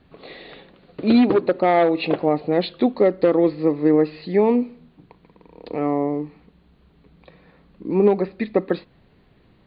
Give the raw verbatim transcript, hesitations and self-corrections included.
И вот такая очень классная штука. Это розовый лосьон. Много спирта.